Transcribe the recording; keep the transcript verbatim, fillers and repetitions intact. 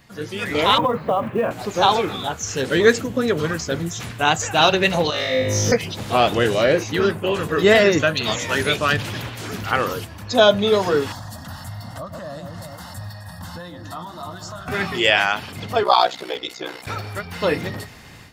Yeah. Power stuff, yeah. So power, that's it. Are you guys cool playing at winter semis? That's that would have been hilarious. Uh, wait, what? You were going over yeah, winter semis. Like that fine? I don't really. To Neo Roof. Okay. I'm on the other side. Yeah. Play Raj to make it too. Play.